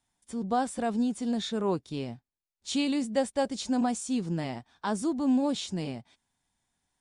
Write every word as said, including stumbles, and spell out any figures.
Лба сравнительно широкие. Челюсть достаточно массивная, а зубы мощные.